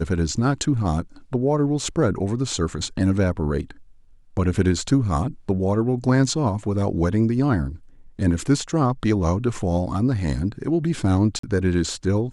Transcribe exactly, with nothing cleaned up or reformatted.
If it is not too hot, the water will spread over the surface and evaporate. But if it is too hot, the water will glance off without wetting the iron, and if this drop be allowed to fall on the hand, it will be found that it is still